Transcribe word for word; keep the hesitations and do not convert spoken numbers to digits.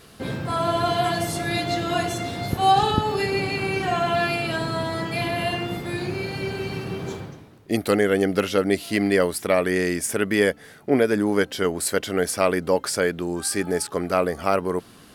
Intoniranjem državnih himni Australije i Srbije u nedelju uveče u svečanoj sali Dockside u sidnejskom Darling Harboru